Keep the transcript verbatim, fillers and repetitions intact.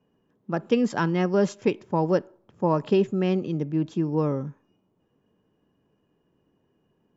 But things are never straightforward for a caveman in the beauty world